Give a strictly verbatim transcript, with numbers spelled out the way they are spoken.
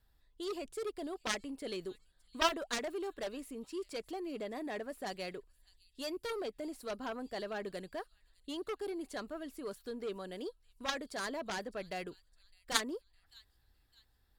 ఈ హెచ్చరికను పాటించలేదు. వాడు అడవిలో ప్రవేశించి చెట్లనీడన నడవసాగాడు. ఎంతో మెత్తని స్వభావం కలవాడు గనుక ఇంకొకరిని చంపవలసి వస్తుందేమోనని వాడు చాలా బాధపడ్డాడు. కాని